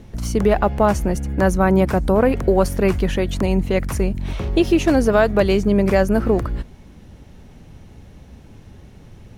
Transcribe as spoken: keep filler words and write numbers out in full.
в себе опасность, название которой – острые кишечные инфекции. Их еще называют болезнями грязных рук.